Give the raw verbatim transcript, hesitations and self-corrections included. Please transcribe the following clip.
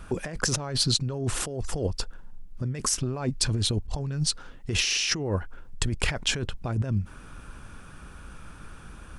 who exercises no forethought and makes light of his opponents is sure to be captured by them.